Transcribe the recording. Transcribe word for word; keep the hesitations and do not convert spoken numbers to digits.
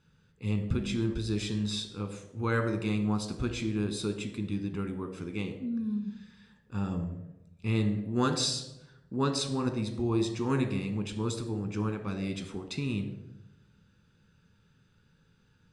and put you in positions of wherever the gang wants to put you to, so that you can do the dirty work for the gang. Mm. Um, and once once one of these boys join a gang, which most of them will join it by the age of fourteen,